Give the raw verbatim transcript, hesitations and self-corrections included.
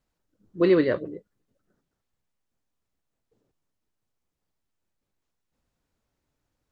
बोलिए बोलिए, आप बोलिए।